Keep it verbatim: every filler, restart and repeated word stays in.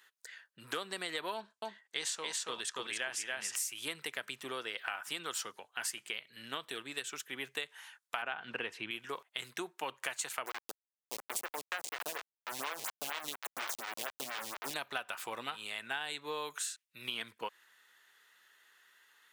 ¿Dónde me llevó? Eso, Eso lo descubrirás, descubrirás en el siguiente capítulo de Haciendo el Sueco. Así que no te olvides suscribirte para recibirlo en tu podcast favorito. No está ni en ninguna plataforma, ni en iVoox, ni en Pod.